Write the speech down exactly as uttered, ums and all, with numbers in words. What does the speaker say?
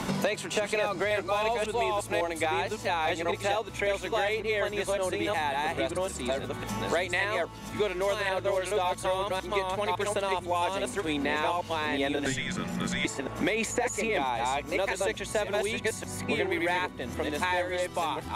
Thanks for checking out Granite Falls with me this morning, guys. As you can tell, the trails are great here. Plenty of snow to be had. I hate the season. Right now, you go to northern outdoors dot com, you can get twenty percent off lodging between now and the end of the season. May second, guys, another six or seven weeks, we're going to be rafting from this entire spot.